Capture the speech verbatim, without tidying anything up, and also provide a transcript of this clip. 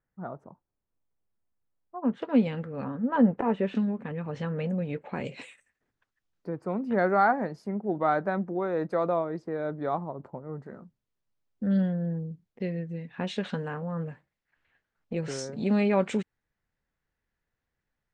还要早。哦，这么严格啊？那你大学生活感觉好像没那么愉快耶。对，总体来说还很辛苦吧，但不会交到一些比较好的朋友这样。嗯，对对对，还是很难忘的。有时对，因为要住。